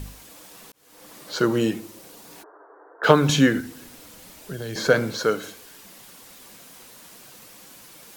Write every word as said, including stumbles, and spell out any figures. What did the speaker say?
So we come to you with a sense of